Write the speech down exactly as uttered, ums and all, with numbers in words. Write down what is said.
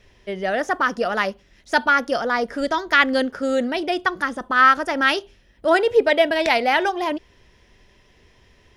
เดี๋ยวแล้วสปาเกี่ยวอะไรสปาเกี่ยวอะไรคือต้องการเงินคืนไม่ได้ต้องการสปาเข้าใจไหมโอ้ยนี่ผิดประเด็นไปกันใหญ่แล้วโรงแรม